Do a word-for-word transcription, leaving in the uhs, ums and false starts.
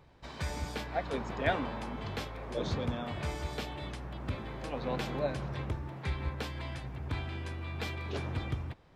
Actually, it's downwind, mostly now. I thought it was all to the left.